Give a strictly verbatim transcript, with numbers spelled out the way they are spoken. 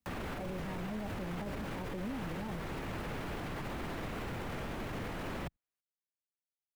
Tại vì hàng hay nhập thì người ta cũng khó tính là thế này.